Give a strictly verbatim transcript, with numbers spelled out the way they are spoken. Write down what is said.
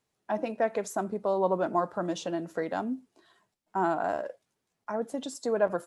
I think that gives some people a little bit more permission and freedom. Uh, I would say just do whatever